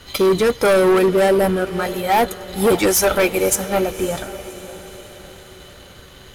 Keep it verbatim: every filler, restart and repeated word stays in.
aquello todo vuelve a la normalidad y ellos regresan a la Tierra.